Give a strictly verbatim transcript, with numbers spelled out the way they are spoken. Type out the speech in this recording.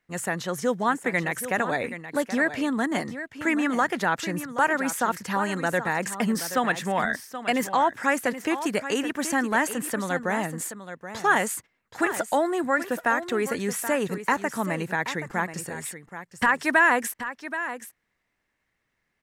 Essentials you'll want for your next getaway, like European linen, premium luggage options, buttery soft Italian leather bags, and so much more. And is all priced at fifty to eighty percent less than similar brands. Plus, Quince only works with factories that use safe and ethical manufacturing practices. Pack your bags. Pack your bags.